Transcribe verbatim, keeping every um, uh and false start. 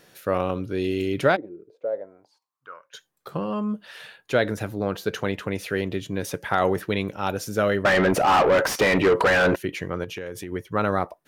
from the Dragons, dragons dot com. Dragons have launched the twenty twenty-three Indigenous Apparel with winning artist Zoe Raymond's artwork Stand Your Ground, featuring on the jersey, with runner-up